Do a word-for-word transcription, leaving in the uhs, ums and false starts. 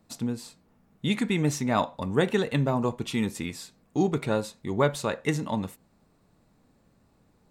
customers, you could be missing out on regular inbound opportunities, all because your website isn't on the